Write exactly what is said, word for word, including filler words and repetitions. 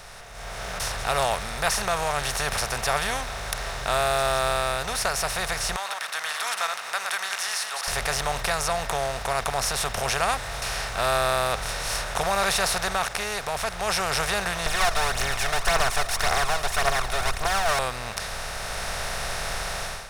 Alors, merci de m'avoir invité pour cette interview. Euh, nous, ça, ça fait effectivement depuis deux mille douze, même, même deux mille dix, donc ça fait quasiment quinze ans qu'on qu'on a commencé ce projet-là. Euh, comment on a réussi à se démarquer? Ben, en fait, moi, je, je viens de l'univers du, du métal, en fait, parce qu'avant de faire la marque de vêtements, euh,